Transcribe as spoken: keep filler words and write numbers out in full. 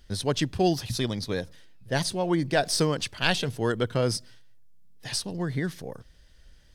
This is what you pull ceilings with. That's why we got so much passion for it, because that's what we're here for.